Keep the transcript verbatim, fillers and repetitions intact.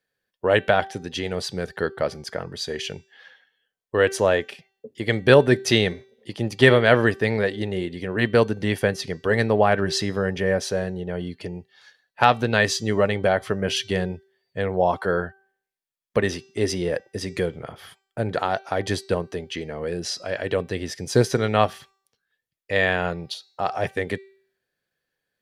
right back to the Geno Smith, Kirk Cousins conversation, where it's like, you can build the team. You can give them everything that you need. You can rebuild the defense. You can bring in the wide receiver in J S N. You know, you can have the nice new running back from Michigan and Walker, but is he, is he it? Is he good enough? And I, I just don't think Geno is. I, I don't think he's consistent enough. And I, I think it,